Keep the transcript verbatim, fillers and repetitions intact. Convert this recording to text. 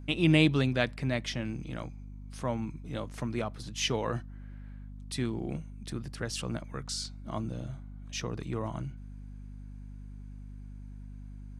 enabling that connection, you know, from you know from the opposite shore to to the terrestrial networks on the shore that you're on.